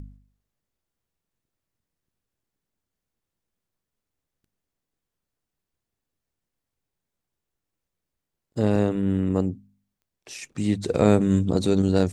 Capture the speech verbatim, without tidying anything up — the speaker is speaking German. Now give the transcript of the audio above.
Ähm, man spielt, ähm, also in seinem